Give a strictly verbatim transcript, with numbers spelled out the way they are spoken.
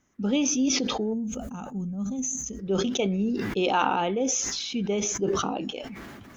Březy se trouve à au nord-est de Říčany et à à l'est-sud-est de Prague.